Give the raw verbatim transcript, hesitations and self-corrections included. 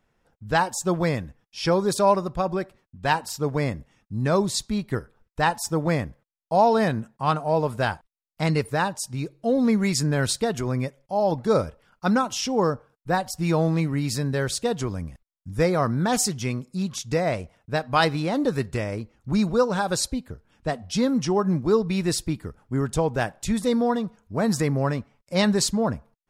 That's the win. Show this all to the public. That's the win. No speaker. That's the win. All in on all of that. And if that's the only reason they're scheduling it, all good. I'm not sure that's the only reason they're scheduling it. They are messaging each day that by the end of the day, we will have a speaker, that Jim Jordan will be the speaker. We were told that Tuesday morning, Wednesday morning, and this morning.